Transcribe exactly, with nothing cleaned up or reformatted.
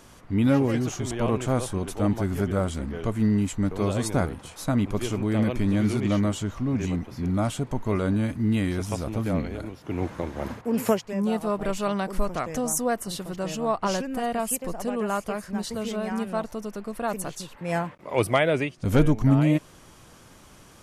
Minęło już sporo czasu od tamtych wydarzeń. Powinniśmy to zostawić. Sami potrzebujemy pieniędzy dla naszych ludzi. Nasze pokolenie nie jest za to winne. Niewyobrażalna kwota. To złe, co się wydarzyło, ale teraz, po tylu latach, myślę, że nie warto do tego wracać. Według mnie